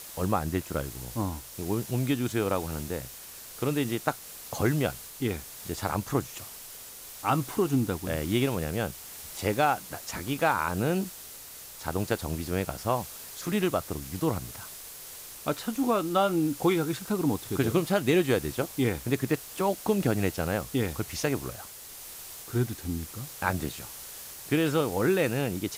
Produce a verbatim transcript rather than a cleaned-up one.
얼마 안 될 줄 알고 어. 옮겨주세요라고 하는데 그런데 이제 딱 걸면 예. 이제 잘 안 풀어주죠. 안 풀어준다고요? 네, 이 얘기는 뭐냐면 제가 자기가 아는 자동차 정비점에 가서 수리를 받도록 유도를 합니다. 아 차주가 난 거기 가기 싫다 그러면 어떻게 해요? 그렇죠. 그럼 차를 내려줘야 되죠. 예. 근데 그때 조금 견인했잖아요. 예. 그걸 비싸게 불러요. 그래도 됩니까? 안 되죠. 그래서 원래는 이게